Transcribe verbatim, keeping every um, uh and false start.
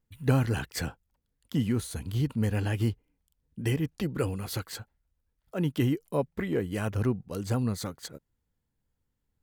डर लाग्छ कि यो सङ्गीत मेरा लागि धेरै तीव्र हुन सक्छ अनि केही अप्रिय यादहरू बल्झाउन सक्छ।